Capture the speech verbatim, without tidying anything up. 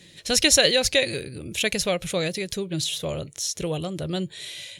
Sen ska jag, säga, jag ska försöka svara på frågan. Jag tycker att Torbjörn svarade strålande. Men